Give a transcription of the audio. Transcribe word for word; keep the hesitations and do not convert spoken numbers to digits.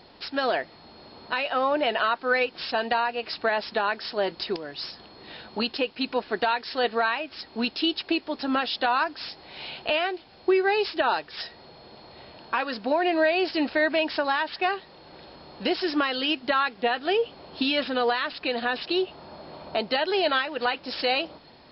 Miller. I own and operate Sundog Express Dog Sled Tours. We take people for dog sled rides, we teach people to mush dogs, and we race dogs. I was born and raised in Fairbanks, Alaska. This is my lead dog, Dudley. He is an Alaskan Husky. And Dudley and I would like to say,